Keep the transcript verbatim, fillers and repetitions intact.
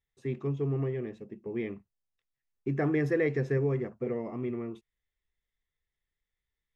Sí consumo mayonesa, tipo bien. Y también se le echa cebolla, pero a mí no me gusta.